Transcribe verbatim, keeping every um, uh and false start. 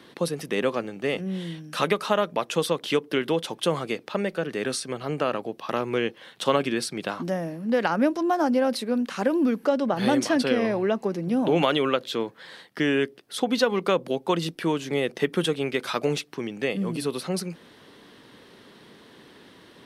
퍼센트 내려갔는데 음. 가격 하락 맞춰서 기업들도 적정하게 판매가를 내렸으면 한다라고 바람을 전하기도 했습니다. 네, 근데 라면뿐만 아니라 지금 다른 물가도 만만치 네, 않게 올랐거든요. 너무 많이 올랐죠. 그 소비자 물가 먹거리 지표 중에 대표적인 게 가공식품인데 음. 여기서도 상승